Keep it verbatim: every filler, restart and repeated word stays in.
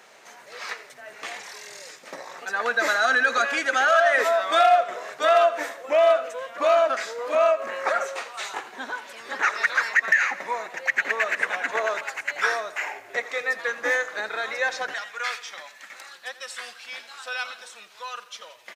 A la vuelta para Doble, loco, agite para Doble. ¡Pop! ¡Pop! ¡Pop! ¡Pop! ¡Pop! Es que no entendés, en realidad ya te aprocho. Este es un hit, solamente es un corcho.